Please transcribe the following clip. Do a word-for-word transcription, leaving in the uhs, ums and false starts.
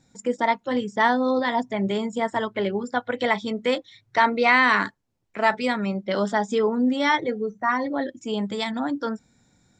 que estar actualizado a las tendencias, a lo que le gusta, porque la gente cambia rápidamente. O sea, si un día le gusta algo, al siguiente ya no, entonces